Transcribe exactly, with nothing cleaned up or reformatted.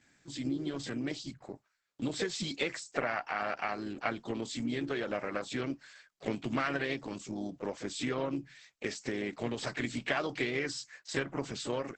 y niños en México. No sé si extra a, al, al conocimiento y a la relación con tu madre, con su profesión, este, con lo sacrificado que es ser profesor